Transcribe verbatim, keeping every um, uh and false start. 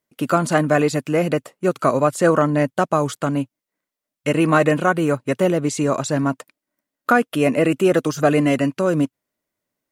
Kaikki kansainväliset lehdet, jotka ovat seuranneet tapaustani, eri maiden radio- ja televisioasemat, kaikkien eri tiedotusvälineiden toimittajat,